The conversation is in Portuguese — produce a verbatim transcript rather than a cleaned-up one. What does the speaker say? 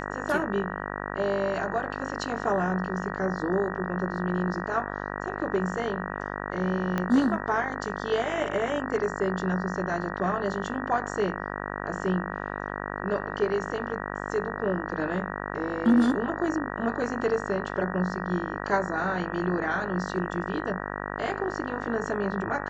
Você sabe, é, agora que você tinha falado que você casou por conta dos meninos e tal, sabe o que eu pensei? É, tem uma parte que é, é interessante na sociedade atual, né? A gente não pode ser, assim, não, querer sempre ser do contra, né? É, uhum. uma, coisa, uma coisa interessante para conseguir casar e melhorar no estilo de vida é conseguir um financiamento de uma